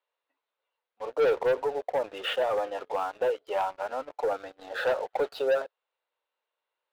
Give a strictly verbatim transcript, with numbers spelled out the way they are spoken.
mu rwego rwo gukundisha Abanyarwanda igihangano no kubamenyesha uko kiba